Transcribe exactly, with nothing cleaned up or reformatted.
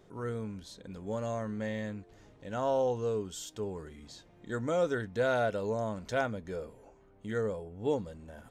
rooms and the one-armed man and all those stories. Your mother died a long time ago. You're a woman now.